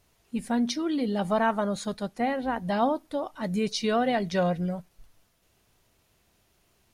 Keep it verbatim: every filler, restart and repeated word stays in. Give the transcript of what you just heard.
I fanciulli lavoravano sottoterra da otto a dieci ore al giorno.